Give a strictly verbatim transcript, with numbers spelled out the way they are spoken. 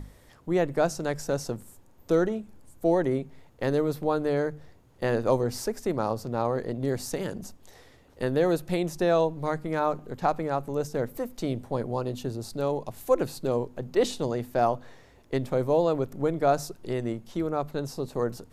We had gusts in excess of thirty, forty, and there was one there at over sixty miles an hour in near Sands. And there was Painesdale marking out, or topping out the list there at fifteen point one inches of snow. A foot of snow additionally fell in Toivola with wind gusts in the Keweenaw Peninsula towards